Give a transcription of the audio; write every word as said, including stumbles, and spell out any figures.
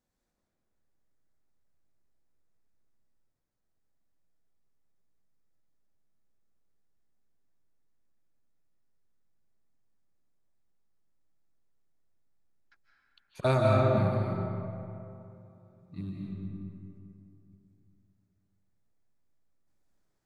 فاهمك اه. م- م.